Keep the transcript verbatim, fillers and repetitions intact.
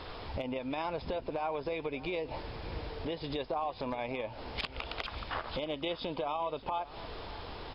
and the amount of stuff that I was able to get, this is just awesome right here. In addition to all the pot